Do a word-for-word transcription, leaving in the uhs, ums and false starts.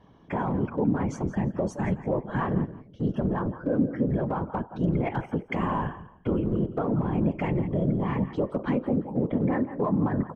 เก้ามีความหมายสำคัญต่อสายพัวพันที่กำลังเพิ่มขึ้นระหว่างปักกิ่งและแอฟริกาโดยมีเป้าหมายในการดำเนินงานเกี่ยวกับภัยข่มขู่ทางด้านความมั่น